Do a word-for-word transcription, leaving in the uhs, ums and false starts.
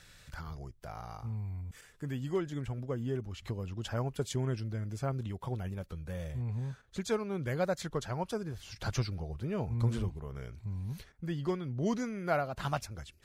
당하고 있다. 음. 근데 이걸 지금 정부가 이해를 못 시켜가지고 자영업자 지원해준다는데 사람들이 욕하고 난리 났던데 음흠. 실제로는 내가 다칠 거 자영업자들이 다쳐준 거거든요. 음. 경제적으로는. 음. 근데 이거는 모든 나라가 다 마찬가지입니다.